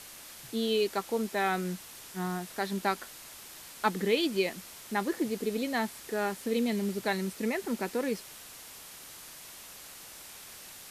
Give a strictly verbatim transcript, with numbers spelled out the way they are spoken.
и каком-то, а, скажем так, апгрейде на выходе привели нас к современным музыкальным инструментам, которые